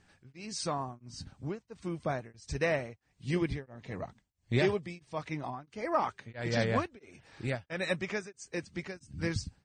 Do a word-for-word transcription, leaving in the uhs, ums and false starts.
these songs with the Foo Fighters today, you would hear it on K-Rock. Yeah. It would be fucking on K-Rock. Yeah, it yeah, just yeah. would be. Yeah. And and because it's it's because there's